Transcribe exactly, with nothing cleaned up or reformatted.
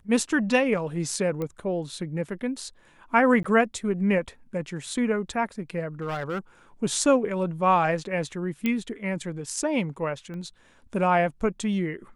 "Mister Dale," he said with cold significance, "I regret to admit that your pseudo-taxicab driver was so ill-advised as to refuse to answer the same questions that I have put to you."